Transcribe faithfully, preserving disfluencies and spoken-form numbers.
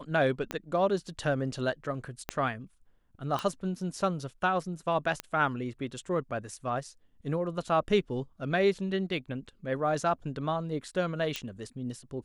know but that God is determined to let drunkards triumph, and the husbands and sons of thousands of our best families be destroyed by this vice, in order that our people, amazed and indignant, may rise up and demand the extermination of this municipal